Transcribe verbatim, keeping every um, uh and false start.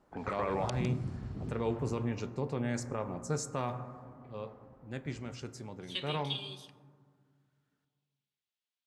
Práve váhy. A treba upozorniť, že toto nie je správna cesta. Nepíšme všetci modrým perom.